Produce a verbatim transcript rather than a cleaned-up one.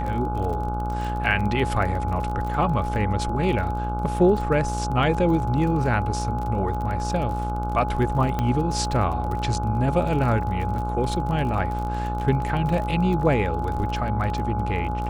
know all. And if I have not become a famous whaler, the fault rests neither with Niels Anderson nor with myself, but with my evil star, which has never allowed me in the course of my life to encounter any whale with which I might have engaged.